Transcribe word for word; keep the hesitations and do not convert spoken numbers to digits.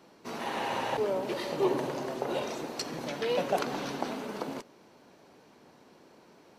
뭐야? 네.